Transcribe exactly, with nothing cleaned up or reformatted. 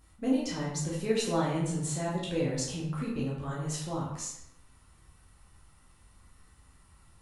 Many times the fierce lions and savage bears came creeping upon his flocks.